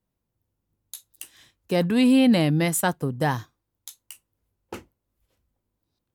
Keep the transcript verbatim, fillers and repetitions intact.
Kedu ihe ị na-eme Satọde a?